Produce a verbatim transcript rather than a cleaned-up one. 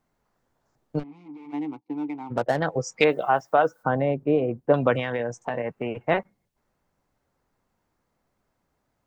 नहीं, जो मैंने मशीनों के नाम बताया ना, उसके आसपास खाने की एकदम बढ़िया व्यवस्था रहती है।